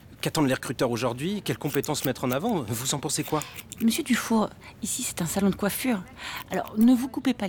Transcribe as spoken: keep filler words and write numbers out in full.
Qu'attendent les recruteurs aujourd'hui? Quelles compétences mettre en avant? Vous en pensez quoi? Monsieur Dufour, ici c'est un salon de coiffure. Alors ne vous coupez pas